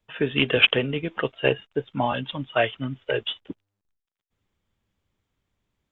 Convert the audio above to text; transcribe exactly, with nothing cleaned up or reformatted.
Für sie der ständige Prozess des Malens und Zeichnens selbst.